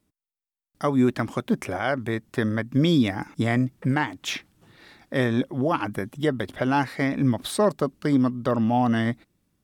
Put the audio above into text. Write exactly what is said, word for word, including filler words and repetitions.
أو يوتم خطتلا بتمدمية يعني ماتش الوعدة يبت بلاخة المبصورة الطيمة الدرمانة